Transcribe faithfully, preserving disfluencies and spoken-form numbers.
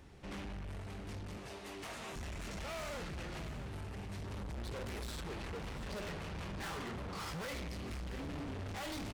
It's gonna be a switch, but now you're crazy. Anything